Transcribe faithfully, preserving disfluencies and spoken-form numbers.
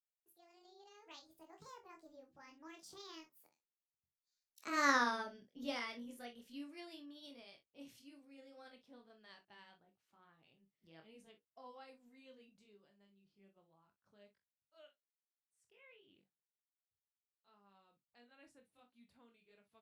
you know? Right, he's like, okay, but I'll give you one more chance. Um, yeah, and he's like, if you really mean it, if you really want to kill them that bad, like, fine. Yep. And he's like, oh, I really do. And then you hear the lock click. Ugh, scary. Um, and then I said, fuck you, Tony, get a fucking